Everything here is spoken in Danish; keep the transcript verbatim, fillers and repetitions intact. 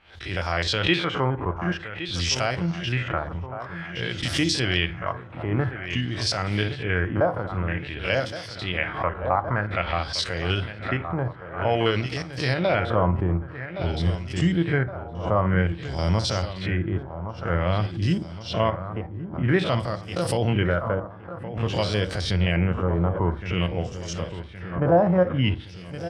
Peter Heiser. Det er så sunget på tysk. Liedstreichen. Liedstreichen. De fleste vil nok kende Dyveke-sangene, i hvert fald som rigtig litterært. Det er Holger Drachmann, der har skrevet digtene. Og øh, ja, det handler altså om den unge Dyveke, som øh, drømmer sig til et større liv. Og ja, i et vist omfang, der får hun det i hvert fald. På trods af, at Christian Herne så ender på Sønderborg Slot. Men der er her i